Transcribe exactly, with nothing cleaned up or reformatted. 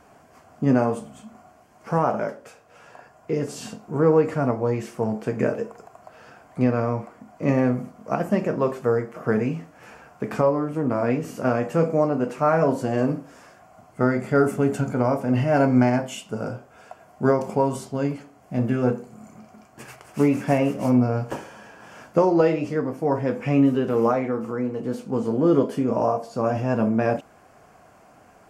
you know, product, it's really kind of wasteful to get it, you know. And I think it looks very pretty. The colors are nice. I took one of the tiles in, very carefully took it off, and had to match the real closely and do a repaint on the. The old lady here before had painted it a lighter green that just was a little too off, so I had to match.